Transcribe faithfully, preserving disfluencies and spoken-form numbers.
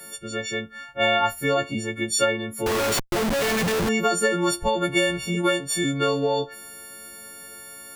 Position. Uh, I feel like he's a good signing for us. And then I believe as then was pulled again, he went to Millwall.